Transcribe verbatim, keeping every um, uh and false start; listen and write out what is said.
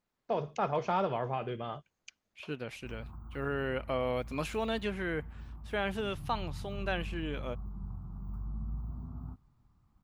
大大逃杀的玩法，对吧？是的，是的，就是呃，怎么说呢？就是虽然是放松，但是呃。